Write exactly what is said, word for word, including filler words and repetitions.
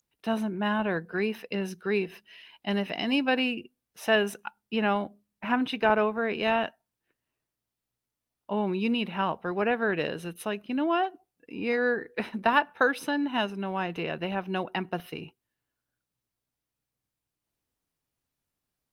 It doesn't matter. Grief is grief. And if anybody says, you know, haven't you got over it yet? Oh, you need help or whatever it is. It's like, you know what? You're that person has no idea. They have no empathy.